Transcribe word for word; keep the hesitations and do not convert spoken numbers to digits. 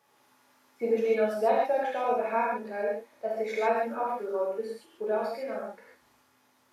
Sie bestehen aus Werkzeugstahl oder Hartmetall, das sich schleifend aufgeraut ist, oder aus Keramik.